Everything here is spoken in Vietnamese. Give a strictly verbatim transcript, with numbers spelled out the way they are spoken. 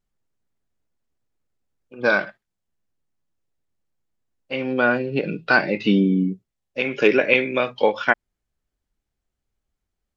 Dạ, em ờ, hiện tại thì em thấy là em ờ, có khá